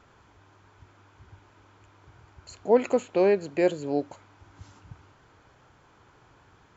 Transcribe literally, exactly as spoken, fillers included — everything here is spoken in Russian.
сколько стоит сберзвук